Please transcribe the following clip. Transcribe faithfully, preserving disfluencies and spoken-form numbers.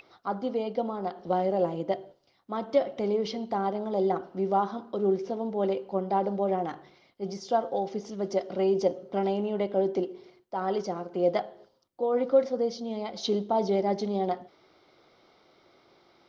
അതിവേഗമാണ് വൈറലായത്. മറ്റ് ടെലിവിഷൻ താരങ്ങളെല്ലാം വിവാഹം ഒരു ഉത്സവം പോലെ കൊണ്ടാടുമ്പോഴാണ് രജിസ്ട്രാർ ഓഫീസിൽ വെച്ച് റേജൻ പ്രണയിനിയുടെ കഴുത്തിൽ താലി ചാർത്തിയത്. കോഴിക്കോട് സ്വദേശിനിയായ ശില്പ ജയരാജനെയാണ്